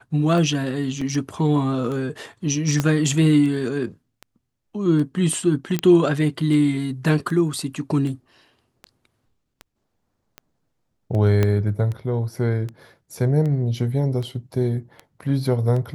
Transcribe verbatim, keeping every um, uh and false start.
Moi, j'a- je, je prends, euh, je, je vais, je vais euh, euh, plus euh, plutôt avec les Dunklo, si tu connais. Ouais, les Dunklo, c'est, c'est même, je viens d'acheter plusieurs Dunklo